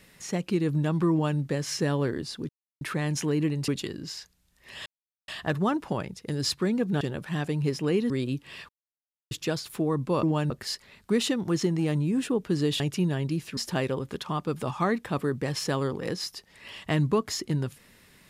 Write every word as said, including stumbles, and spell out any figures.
consecutive number one bestsellers, which translated into languages. At one point, in the spring of of having his latest read, just four book, one books, Grisham was in the unusual position of nineteen ninety-three's title at the top of the hardcover bestseller list, and books in the